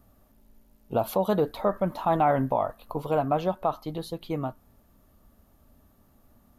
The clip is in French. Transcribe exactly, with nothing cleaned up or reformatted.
La forêt de Turpentine Iron Bark couvrait la majeure partie de ce qui est maintenant